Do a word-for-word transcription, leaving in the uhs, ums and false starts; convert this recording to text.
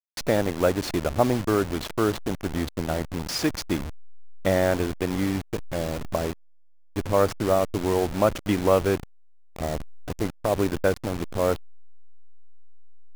standing legacy. The Hummingbird was first introduced in nineteen sixty and has been used uh, by guitarists throughout the world, much beloved. Uh, I think probably the best known guitarist